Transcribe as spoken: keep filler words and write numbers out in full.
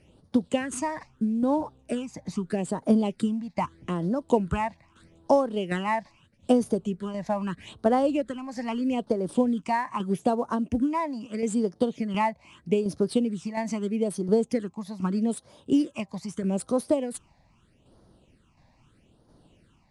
tu casa no es su casa, en la que invita a no comprar o regalar este tipo de fauna. Para ello tenemos en la línea telefónica a Gustavo Ampugnani. Él es director general de Inspección y Vigilancia de Vida Silvestre, Recursos Marinos y Ecosistemas Costeros.